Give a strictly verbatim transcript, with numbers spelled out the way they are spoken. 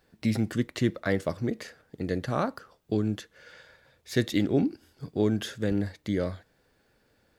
diesen Quick-Tipp einfach mit in den Tag und setz ihn um. Und wenn dir